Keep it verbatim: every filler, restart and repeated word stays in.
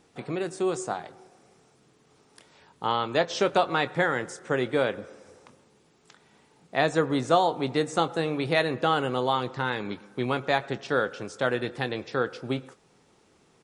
I committed suicide. Um, that shook up my parents pretty good. As a result, we did something we hadn't done in a long time. We, we went back to church and started attending church weekly.